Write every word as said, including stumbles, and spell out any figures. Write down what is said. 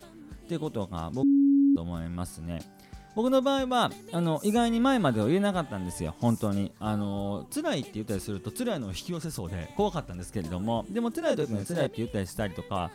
ってことが僕と思いますね。僕の場合はあの意外に前までは言えなかったんですよ。本当にあの辛いって言ったりすると辛いのを引き寄せそうで怖かったんですけれども、でも辛い時に辛いって言ったりしたりとか